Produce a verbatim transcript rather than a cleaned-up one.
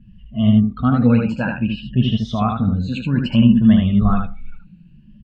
and kind of going into that vicious cycle. It's just routine for me, and like